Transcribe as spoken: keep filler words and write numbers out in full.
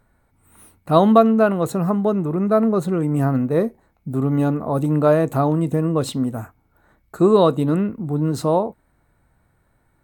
다운받는다는 것은 한번 누른다는 것을 의미하는데 누르면 어딘가에 다운이 되는 것입니다. 그 어디는 문서,